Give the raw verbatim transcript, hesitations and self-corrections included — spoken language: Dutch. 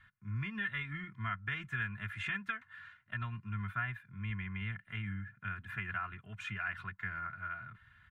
minder E U, maar beter en efficiënter. En dan nummer vijf, meer, meer, meer. E U, uh, de federale optie eigenlijk. Uh, uh,